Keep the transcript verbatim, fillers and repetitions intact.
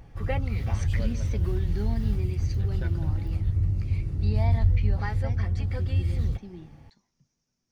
구간입니다. 그리스 Goldoni nelle sue memorie vi era più affetto che divertimento.